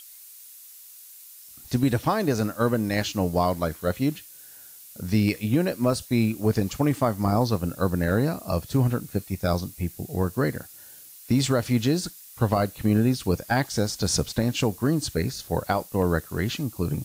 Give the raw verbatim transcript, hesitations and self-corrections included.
To be defined as an urban national wildlife refuge, the unit must be within twenty-five miles of an urban area of two hundred fifty thousand people or greater. These refuges provide communities with access to substantial green space for outdoor recreation, including